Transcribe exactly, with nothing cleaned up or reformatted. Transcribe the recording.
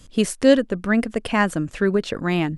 He stood at the brink of the chasm through which it ran.